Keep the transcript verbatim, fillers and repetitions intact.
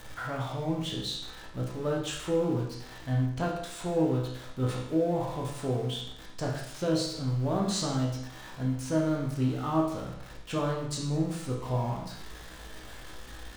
her haunches with lurch forward and tugged forward with all her force, tugged first on one side and then on the other, trying to move the cart.